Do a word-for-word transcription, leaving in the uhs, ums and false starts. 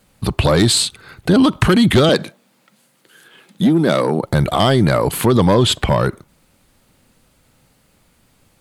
the place, they look pretty good. You know, and I know, for the most part,